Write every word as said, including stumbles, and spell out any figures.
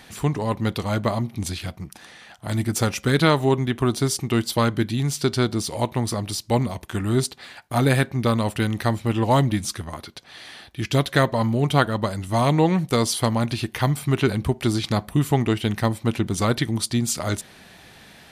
Fundort mit drei Beamten sicherten. Einige Zeit später wurden die Polizisten durch zwei Bedienstete des Ordnungsamtes Bonn abgelöst. Alle hätten dann auf den Kampfmittelräumdienst gewartet. Die Stadt gab am Montag aber Entwarnung. Das vermeintliche Kampfmittel entpuppte sich nach Prüfung durch den Kampfmittelbeseitigungsdienst als